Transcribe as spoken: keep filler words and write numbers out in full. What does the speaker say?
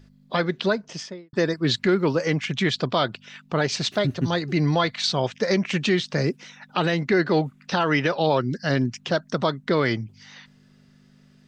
I would like to say that it was Google that introduced the bug, but I suspect it might have been Microsoft that introduced it, and then Google carried it on and kept the bug going.